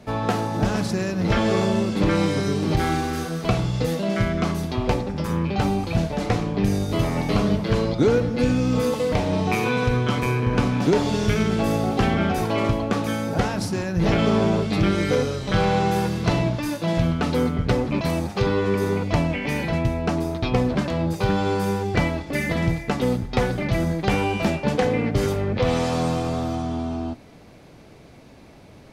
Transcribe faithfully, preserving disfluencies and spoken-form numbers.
I said hello to the blues. Good news, good news. I said hello to the